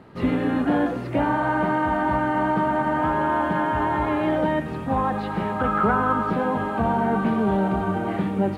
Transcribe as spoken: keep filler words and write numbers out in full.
To the sky, let's watch the ground so far below. Let's